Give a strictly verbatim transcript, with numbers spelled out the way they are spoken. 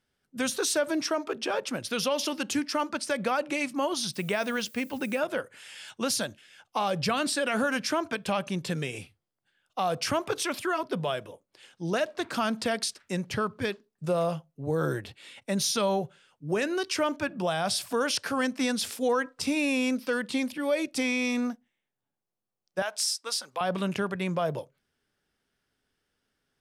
There's the seven trumpet judgments. There's also the two trumpets that God gave Moses to gather his people together. Listen, uh, John said, I heard a trumpet talking to me. Uh, trumpets are throughout the Bible. Let the context interpret the word. And so when the trumpet blasts, First Corinthians fourteen, thirteen through eighteen, that's, listen, Bible interpreting Bible.